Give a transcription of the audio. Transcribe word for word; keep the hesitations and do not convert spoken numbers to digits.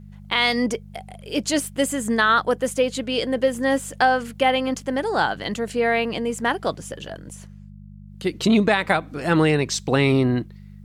And it just, this is not what the state should be in the business of getting into the middle of, interfering in these medical decisions. Can you back up, Emily, and explain